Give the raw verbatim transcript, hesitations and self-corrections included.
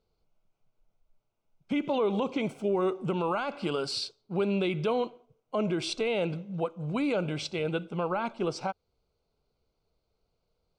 People are looking for the miraculous when they don't understand what we understand, that the miraculous happens.